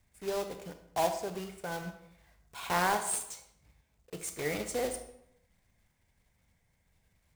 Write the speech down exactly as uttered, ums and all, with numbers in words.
field. It can also be from past experiences.